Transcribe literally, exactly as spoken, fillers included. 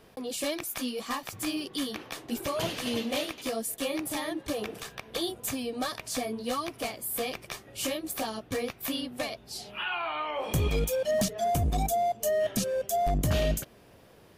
How many shrimps do you have to eat before you make your skin turn pink? Eat too much and you'll get sick. Shrimps are pretty rich.